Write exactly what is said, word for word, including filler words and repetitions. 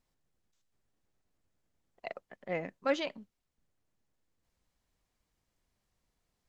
É. Mas, gente,